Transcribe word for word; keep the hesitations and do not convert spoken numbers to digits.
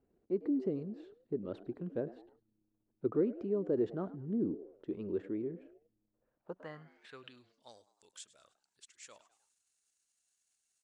It contains, it must be confessed, a great deal that is not new to English readers. But then, so do all books about Mister Shaw.